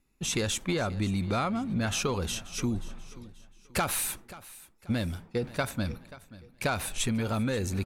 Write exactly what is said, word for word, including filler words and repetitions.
שישפיע בליבם מהשורש, שהוא כף, מם, כן? כף מם. כף שמרמז